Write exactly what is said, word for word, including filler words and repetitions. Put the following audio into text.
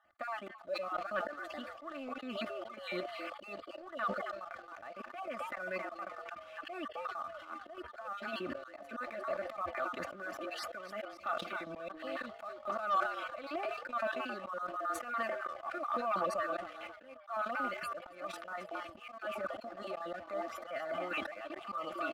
Tää niinku on vähän tämmöstä hihuli, hihuli, hihuli on kyllä ei tee sen meidän parhaalla. Leikkaa, leikkaa liimaa. Ja se oikeesti edes terapeutista myöskin sitä leikkaa liimaa. Pakko sanoa, eli leikkaa liimaa sellainen kolmoselle. Leikkaa lehdestä tai jostain erilaisia kuvia ja tekstejä ja muita. Ja liimaa